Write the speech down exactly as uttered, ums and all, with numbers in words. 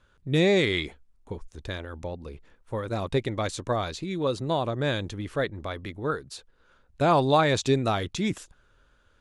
"Nay," quoth the Tanner boldly, for, though taken by surprise, he was not a man to be frightened by big words, "thou liest in thy teeth.